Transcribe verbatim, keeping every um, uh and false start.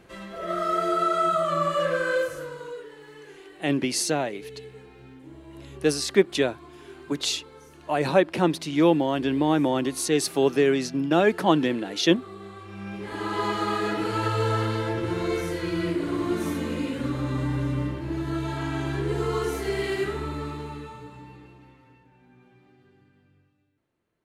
and be saved. There's a scripture which I hope comes to your mind and my mind. It says, "For there is no condemnation